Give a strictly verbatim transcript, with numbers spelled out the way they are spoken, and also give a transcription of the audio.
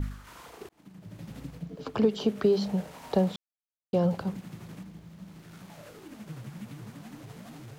включи песню танцует янка